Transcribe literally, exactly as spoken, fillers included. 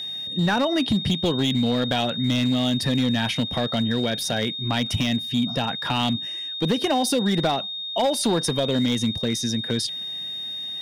Not only can people read more about Manuel Antonio National Park on your website, my tan feet dot com, but they can also read about all sorts of other amazing places in Costa